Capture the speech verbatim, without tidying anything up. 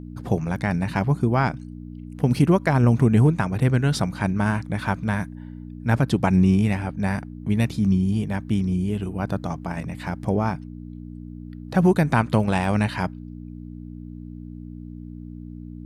ผมละกันนะครับก็คือว่าผมคิดว่าการลงทุนในหุ้นต่างประเทศเป็นเรื่องสำคัญมากนะครับณณปัจจุบันนี้นะครับณวินาทีนี้ณปีนี้หรือว่าต่อๆไปนะครับเพราะว่าถ้าพูดกันตามตรงแล้วนะครับ